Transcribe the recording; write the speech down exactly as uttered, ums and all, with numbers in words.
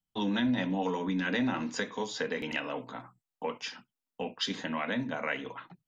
Emadunen hemoglobinaren antzeko zeregina dauka, hots, oxigenoaren garraioa.